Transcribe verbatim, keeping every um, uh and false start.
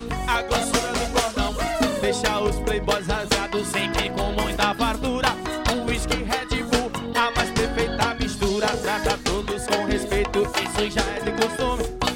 A grossura do cordão deixa os playboys rasgados, sempre com muita fartura. Um whisky Red Bull, a mais perfeita mistura. Trata todos com respeito, isso já é de costume.